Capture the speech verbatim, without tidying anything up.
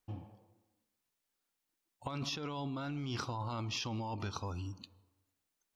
آنچه را من می‌خواهم شما بخواهید.